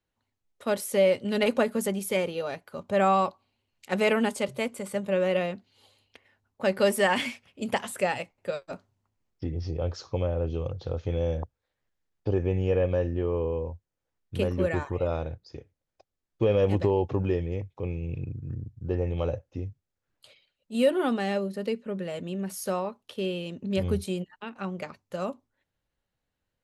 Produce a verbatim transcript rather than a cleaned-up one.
Forse non è qualcosa di serio, ecco, però avere una certezza è sempre avere qualcosa in tasca, ecco. Sì, sì, anche secondo me hai ragione, cioè alla fine prevenire è meglio, Che meglio che curare. curare, sì. Tu hai mai Eh beh. avuto problemi con degli animaletti? Io non ho mai avuto dei problemi, ma so che mia Mm. cugina ha un gatto